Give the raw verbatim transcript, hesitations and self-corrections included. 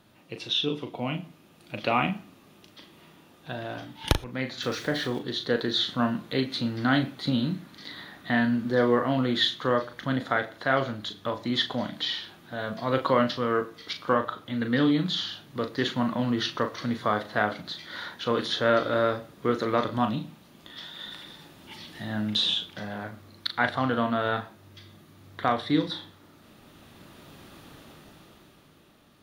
It's a silver coin, a dime. Uh, what made it so special is that it's from eighteen nineteen, and there were only struck twenty-five thousand of these coins. Um, other coins were struck in the millions, but this one only struck twenty-five thousand. So it's uh, uh, worth a lot of money. And uh, I found it on a plowed field.